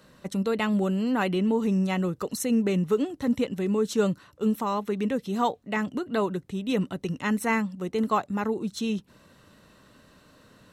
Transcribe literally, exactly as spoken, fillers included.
Chúng tôi đang muốn nói đến mô hình nhà nổi cộng sinh bền vững, thân thiện với môi trường, ứng phó với biến đổi khí hậu đang bước đầu được thí điểm ở tỉnh An Giang với tên gọi Maruichi.